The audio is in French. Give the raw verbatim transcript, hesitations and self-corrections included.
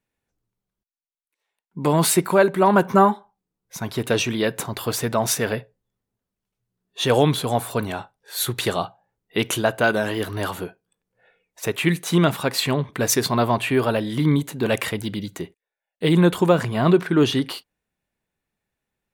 « Bon, c'est quoi le plan maintenant ?» s'inquiéta Juliette entre ses dents serrées. Jérôme se renfrogna, soupira, éclata d'un rire nerveux. Cette ultime infraction plaçait son aventure à la limite de la crédibilité, et il ne trouva rien de plus logique